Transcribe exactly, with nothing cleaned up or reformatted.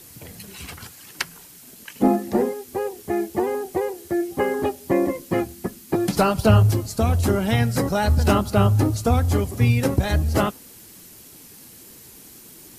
Stomp, stomp, start your hands a clap. Stomp, stomp, start your feet a pat. Stomp.